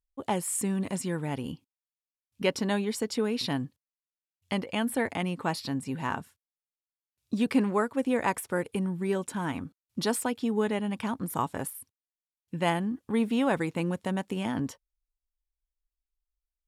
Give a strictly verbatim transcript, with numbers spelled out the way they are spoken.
as soon as you're ready. Get to know your situation and answer any questions you have. You can work with your expert in real time, just like you would at an accountant's office. Then review everything with them at the end.